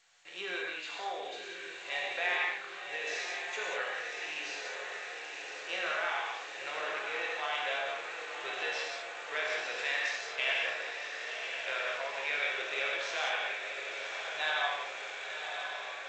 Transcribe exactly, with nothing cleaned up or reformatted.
Either of these holes and back this filler piece in or out in order to get it lined up with this rest of the fence and uh, all together with the other side. Now,